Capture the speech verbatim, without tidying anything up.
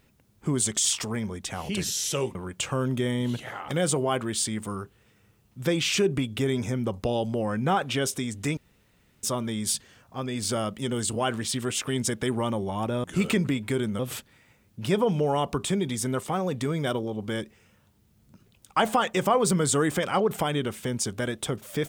who is extremely talented. He's so the return game, yeah. and as a wide receiver, they should be getting him the ball more, and not just these dinks on these on these uh, you know these wide receiver screens that they run a lot of. Good. He can be good enough. Give him more opportunities, and they're finally doing that a little bit. I find if I was a Missouri fan, I would find it offensive that it took